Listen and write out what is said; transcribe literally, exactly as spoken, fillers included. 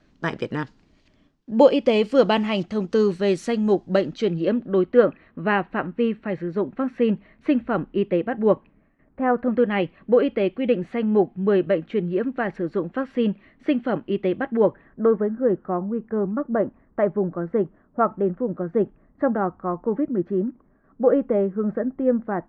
tại Việt Nam. Bộ Y tế vừa ban hành thông tư về danh mục bệnh truyền nhiễm, đối tượng và phạm vi phải sử dụng vaccine, sinh phẩm y tế bắt buộc. Theo thông tư này, Bộ Y tế quy định danh mục mười bệnh truyền nhiễm và sử dụng vaccine, sinh phẩm y tế bắt buộc đối với người có nguy cơ mắc bệnh tại vùng có dịch hoặc đến vùng có dịch, trong đó có covid mười chín. Bộ Y tế hướng dẫn tiêm và